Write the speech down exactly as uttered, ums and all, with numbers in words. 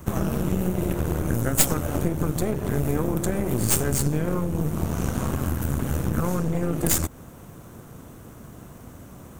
And that's what people did in the old days. There's no, no new discussion.